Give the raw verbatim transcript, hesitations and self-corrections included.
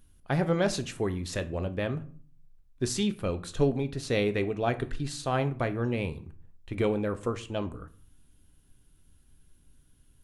"I have a message for you," said one of them. "The Sea folks told me to say they would like a piece signed by your name to go in their first number."